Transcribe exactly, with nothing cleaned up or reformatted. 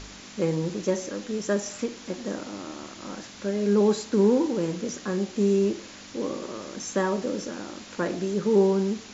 Then we just we just sit at the uh, very low stool where this auntie will sell those uh fried bee-hoon